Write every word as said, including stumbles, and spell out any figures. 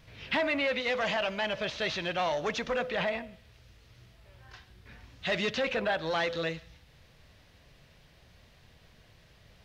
How many of you ever had a manifestation at all? Would you put up your hand? Have you taken that lightly?